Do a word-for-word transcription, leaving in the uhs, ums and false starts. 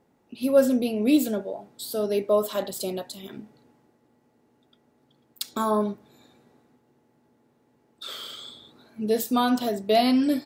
he wasn't being reasonable, so they both had to stand up to him. Um, this month has been